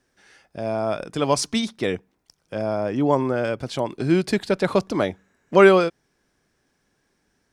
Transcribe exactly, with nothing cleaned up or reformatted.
eh, till att vara speaker. Eh, Johan eh, Pettersson, hur tyckte du att jag skötte mig? Var det